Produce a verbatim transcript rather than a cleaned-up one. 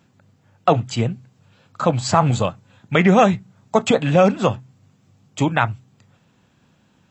Ông Chiến: Không xong rồi, mấy đứa ơi, có chuyện lớn rồi. Chú Năm: